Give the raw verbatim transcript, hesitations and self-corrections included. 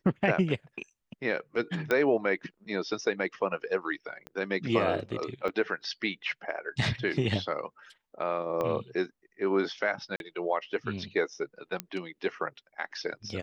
Right, yeah. Yeah, but they will make, you know, since they make fun of everything, they make fun yeah, of, they of, of different speech patterns too. yeah. So uh, mm. it it was fascinating to watch different mm. skits that them doing different accents. Yeah.